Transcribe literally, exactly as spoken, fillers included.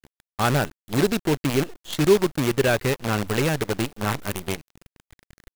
ஆனால் இறுதிப் போட்டியில் ஷிரோவுக்கு எதிராக நான் விளையாடுவதை நான் அறிவேன்.